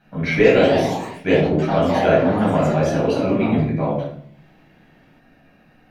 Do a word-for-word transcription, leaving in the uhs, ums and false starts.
Und schwerer ist, werden Hochspannungsleitungen normalerweise aus Aluminium gebaut.